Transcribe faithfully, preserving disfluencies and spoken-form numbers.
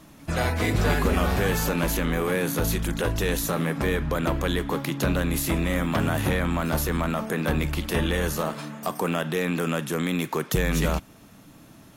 Kuna pesa na semeweza si tutatesa, mebeba na pale kwa kitanda ni sinema na hema, nasema napenda nikiteleza, ako na dendo na jua mimi niko tenda.